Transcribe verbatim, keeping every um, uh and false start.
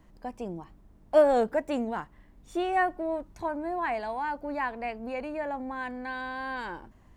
ก็จริงว่ะเออก็จริงว่ะเชี่ยกูทนไม่ไหวแล้วว่ะกูอยากแดกเบียร์ที่เยอรมันน่ะ